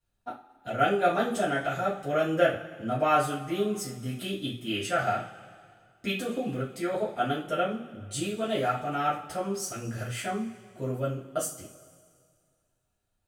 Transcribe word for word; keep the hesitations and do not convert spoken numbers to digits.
रङ्गमञ्चनटः पुरन्दर् नवाज़ुद्दीन् सिद्दिकी इत्येषः पितुः मृत्योः अनन्तरं जीवनयापनार्थं सङ्घर्षं कुर्वन् अस्ति।